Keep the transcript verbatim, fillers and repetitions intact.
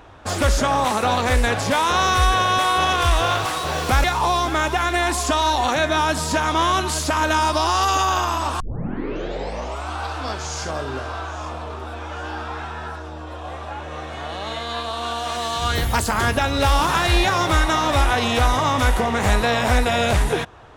شاه راه نجات برای آمدن صاحب از زمان صلوات. ماشاءالله. اسعد الله ایامنا و ایامکم. هله هله